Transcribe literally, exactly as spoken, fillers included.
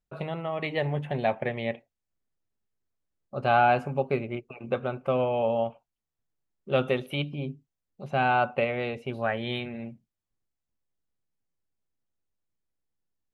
Si no, no brillan mucho en la Premiere. O sea, es un poco difícil. De pronto, los del City, o sea, Tevez, Higuaín.